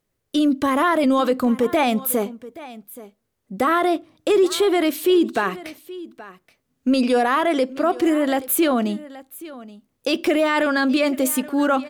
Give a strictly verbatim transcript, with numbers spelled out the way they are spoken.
imparare nuove competenze, dare e ricevere feedback, migliorare le proprie relazioni e creare un ambiente sicuro